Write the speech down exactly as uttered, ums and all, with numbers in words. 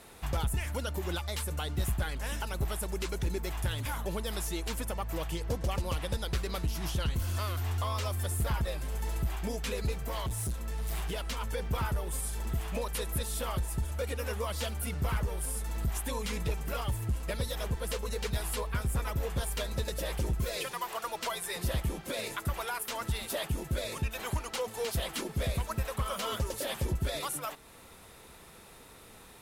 Bass, when I go with like X by this time, and I go first with the play me big time. Oh, when you say, if it's about clock it, oh, one one, and then I make them my shoe shine. Uh, all of a sudden, move play me bombs. Yeah, pop it bottles, more titty shots, bigger than the rush empty barrels. Still you the bluff. Them me yellow whippers that we have been so answer I go best spend in the check you pay. Turn them up on them poison, check you pay. I come with last fortune, check you pay. Who did the who the cocoa, check you pay. Who did the cocoa, check you pay.